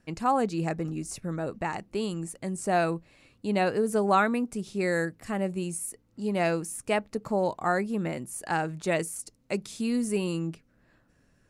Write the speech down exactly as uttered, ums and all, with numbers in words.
Scientology have been used to promote bad things. And so, you know, it was alarming to hear kind of these, you know, skeptical arguments of just accusing